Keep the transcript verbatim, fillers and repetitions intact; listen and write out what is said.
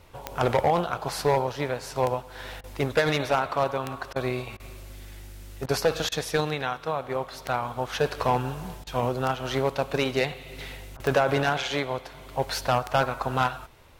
Alebo on ako slovo, živé slovo, tým pevným základom, ktorý je dostatočne silný na to, aby obstál vo všetkom, čo do nášho života príde, a teda aby náš život obstal tak, ako má.